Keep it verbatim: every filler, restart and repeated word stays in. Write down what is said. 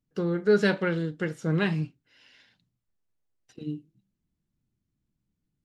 Tú, o sea, por el personaje. Sí.